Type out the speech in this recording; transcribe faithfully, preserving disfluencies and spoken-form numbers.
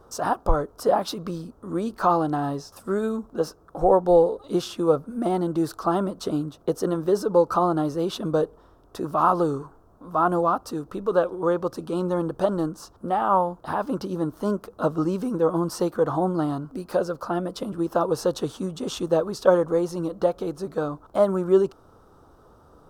sad part, to actually be recolonized through this horrible issue of man-induced climate change. It's an invisible colonization, but Tuvalu, Vanuatu, people that were able to gain their independence, now having to even think of leaving their own sacred homeland because of climate change, we thought was such a huge issue that we started raising it decades ago. And we really